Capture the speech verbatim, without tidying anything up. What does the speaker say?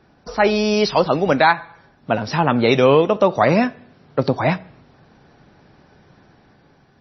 xay sọ thận của mình ra. Mà làm sao làm vậy được, doctor khỏe. Doctor khỏe.